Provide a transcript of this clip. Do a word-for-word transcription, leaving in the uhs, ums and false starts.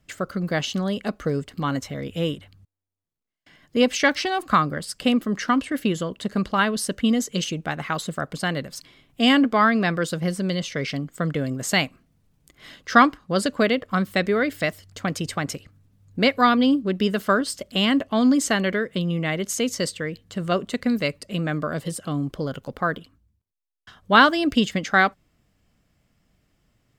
for congressionally approved monetary aid. The obstruction of Congress came from Trump's refusal to comply with subpoenas issued by the House of Representatives and barring members of his administration from doing the same. Trump was acquitted on February fifth, twenty twenty. Mitt Romney would be the first and only senator in United States history to vote to convict a member of his own political party. While the impeachment trial